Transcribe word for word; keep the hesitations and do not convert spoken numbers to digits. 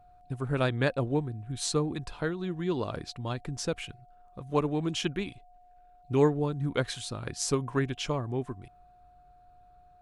Never had I met a woman who so entirely realized my conception of what a woman should be, nor one who exercised so great a charm over me.